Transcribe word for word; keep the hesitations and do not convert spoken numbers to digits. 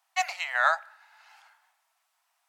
in here